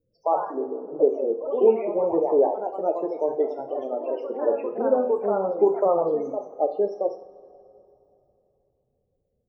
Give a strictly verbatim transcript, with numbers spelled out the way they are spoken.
facile de înțeles. Ultimul de să ia. În acest context, în această procedură, cu planul acesta